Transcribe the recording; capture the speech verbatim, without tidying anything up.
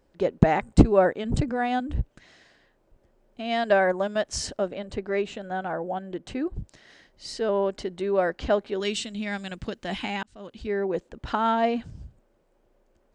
get back to our integrand. And our limits of integration then are one to two. So to do our calculation here, I'm going to put the half out here with the pi.